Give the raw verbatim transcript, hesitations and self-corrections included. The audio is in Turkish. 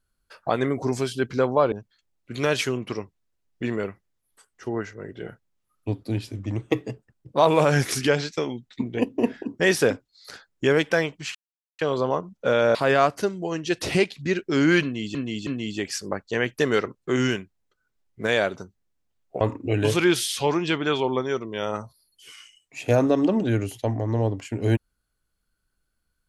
Annemin kuru fasulye pilavı var ya. Bütün her şeyi unuturum. Bilmiyorum. Çok hoşuma gidiyor. Unuttun işte benim. Vallahi evet, gerçekten unuttum direkt. Neyse. Yemekten gitmişken o zaman e, hayatın boyunca tek bir öğün yiyeceksin, yiyeceksin, yiyeceksin. Bak yemek demiyorum. Öğün. Ne yerdin? O- Tam Bu böyle soruyu sorunca bile zorlanıyorum ya. şey anlamda mı diyoruz? Tam anlamadım. Şimdi